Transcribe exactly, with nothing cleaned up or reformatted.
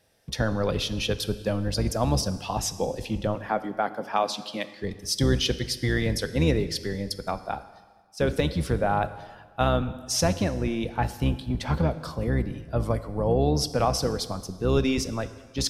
term relationships with donors. Like, it's almost impossible. If you don't have your back of house, you can't create the stewardship experience or any of the experience without that. So thank you for that. Um, secondly, I think you talk about clarity of like roles, but also responsibilities and like just